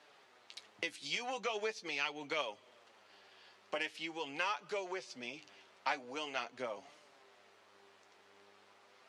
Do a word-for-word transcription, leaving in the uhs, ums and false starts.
If you will go with me, I will go. But if you will not go with me, I will not go.